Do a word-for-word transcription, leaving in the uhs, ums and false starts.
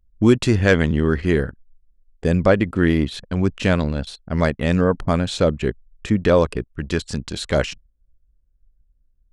Would to heaven you were here! Then by degrees, and with gentleness, I might enter upon a subject too delicate for distant discussion.